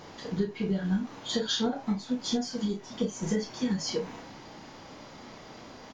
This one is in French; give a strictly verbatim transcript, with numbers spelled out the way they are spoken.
depuis Berlin, chercha un soutien soviétique à ses aspirations.